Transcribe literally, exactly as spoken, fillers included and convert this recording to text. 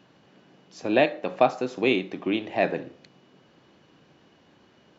Select The fastest Way to Green Haven